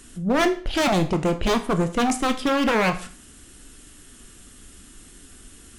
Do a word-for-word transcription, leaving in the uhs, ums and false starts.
One penny did they pay for the things they carried off.